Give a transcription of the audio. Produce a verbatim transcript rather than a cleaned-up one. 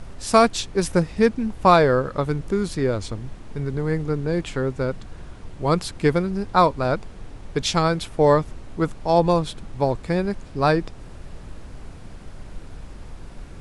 Such is the hidden fire of enthusiasm in the New England nature that, once given an outlet, it shines forth with almost volcanic light